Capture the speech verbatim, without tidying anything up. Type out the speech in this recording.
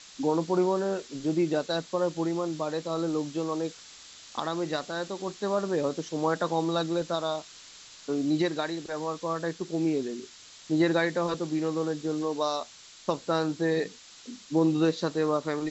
গণপরিবহনে যদি যাতায়াত করার পরিমাণ বাড়ে তাহলে লোকজন অনেক আরামে যাতায়াতও করতে পারবে, হয়তো সময়টা কম লাগলে তারা ওই নিজের গাড়ির ব্যবহার করাটা একটু কমিয়ে দেবে। নিজের গাড়িটা হয়তো বিনোদনের জন্য বা সপ্তাহান্তে বন্ধুদের সাথে বা ফ্যামিলির